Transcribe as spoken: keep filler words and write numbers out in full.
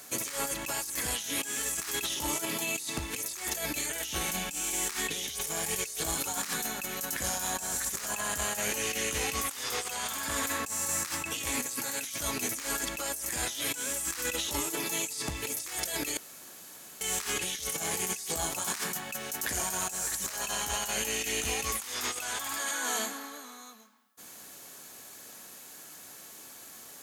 Сделать подскажи, улыбнись, ведь это миражи, лишь твои слова, как твои слова. Я не знаю, что мне делать, подскажи, улыбнись, ведь это миражи, лишь твои слова, как твои слова.